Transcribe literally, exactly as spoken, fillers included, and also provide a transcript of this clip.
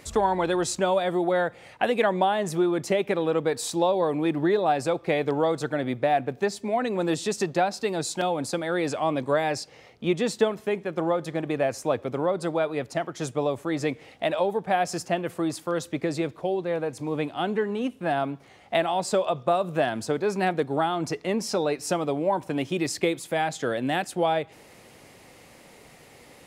Storm where there was snow everywhere. I think in our minds we would take it a little bit slower and we'd realize, okay, the roads are going to be bad. But this morning when there's just a dusting of snow in some areas on the grass, you just don't think that the roads are going to be that slick. But the roads are wet. We have temperatures below freezing, and overpasses tend to freeze first because you have cold air that's moving underneath them and also above them. So it doesn't have the ground to insulate some of the warmth, and the heat escapes faster. And that's why